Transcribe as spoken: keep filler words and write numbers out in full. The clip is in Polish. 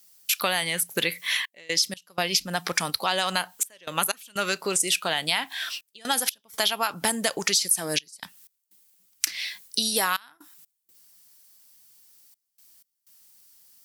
szkolenie, z których śmieszkowaliśmy na początku, ale ona serio ma zawsze nowy kurs i szkolenie i ona zawsze powtarzała, będę uczyć się całe życie. I ja